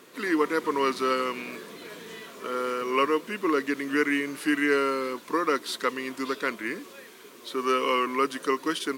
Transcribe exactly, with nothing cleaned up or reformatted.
What happened was um, a lot of people are getting very inferior products coming into the country. So the uh, logical question